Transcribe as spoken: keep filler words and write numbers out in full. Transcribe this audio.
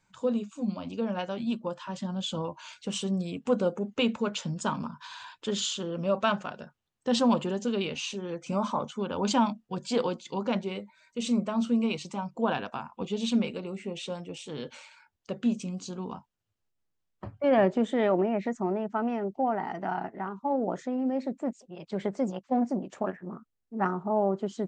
脱离父母，一个人来到异国他乡的时候，就是你不得不被迫成长嘛，这是没有办法的。但是我觉得这个也是挺有好处的。我想，我记我我感觉就是你当初应该也是这样过来的吧？我觉得这是每个留学生就是的必经之路啊。对的，就是我们也是从那方面过来的。然后我是因为是自己，就是自己供自己出来嘛，然后就是